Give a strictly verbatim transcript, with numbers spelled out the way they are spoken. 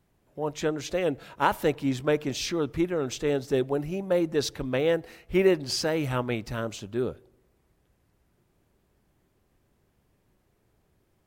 I want you to understand, I think he's making sure that Peter understands that when he made this command, he didn't say how many times to do it.